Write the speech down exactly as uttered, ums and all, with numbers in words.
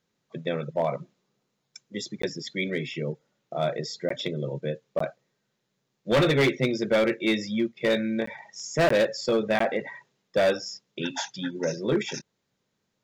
but down at the bottom, just because the screen ratio uh, is stretching a little bit. But one of the great things about it is you can set it so that it does H D resolution.